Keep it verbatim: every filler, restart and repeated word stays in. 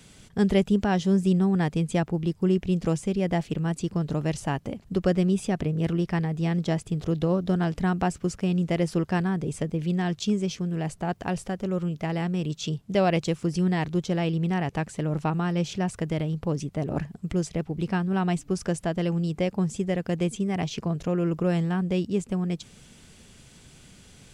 Între timp a ajuns din nou în atenția publicului printr-o serie de afirmații controversate. După demisia premierului canadian Justin Trudeau, Donald Trump a spus că e în interesul Canadei să devină al cincizeci și unulea stat al Statelor Unite ale Americii, deoarece fuziunea ar duce la eliminarea taxelor vamale și la scăderea impozitelor. În plus, republicanul a mai spus că Statele Unite consideră că deținerea și controlul Groenlandei este un necesitate.